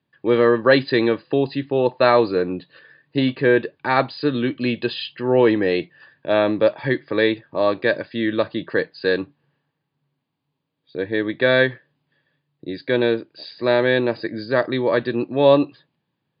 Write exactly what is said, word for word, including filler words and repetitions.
with a rating of forty-four thousand. He could absolutely destroy me, um, but hopefully I'll get a few lucky crits in. So here we go. He's going to slam in. That's exactly what I didn't want.